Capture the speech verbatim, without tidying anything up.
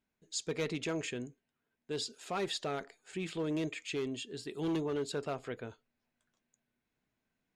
Spaghetti Junction, this five-stack, free-flowing interchange is the only one in South Africa.